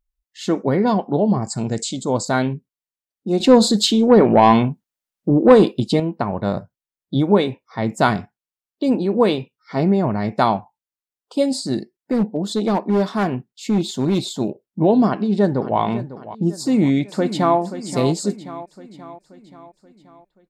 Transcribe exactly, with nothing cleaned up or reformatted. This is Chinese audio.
是围绕罗马城的七座山，也就是七位王，五位已经倒了，一位还在，另一位还没有来到。天使并不是要约翰去数一数罗马历任的王，以至于推敲谁是